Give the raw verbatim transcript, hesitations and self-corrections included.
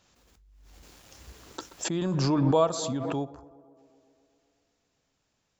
фильм джульбарс ютуб